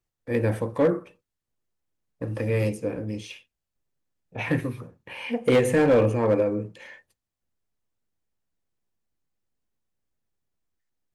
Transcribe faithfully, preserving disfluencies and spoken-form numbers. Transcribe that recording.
ايه ده فكرت؟ انت جاهز بقى ماشي. هي سهلة ولا صعبة الأول؟